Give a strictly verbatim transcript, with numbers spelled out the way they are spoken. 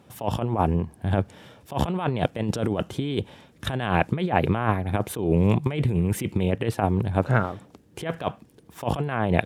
Falcon วันนะครับ Falcon วันเนี่ยเป็นจรวดที่ขนาดไม่ใหญ่มากนะครับสูงไม่ถึงสิบเมตรด้วยซ้ำนะครับเทียบกับ Falcon ไนน์เนี่ย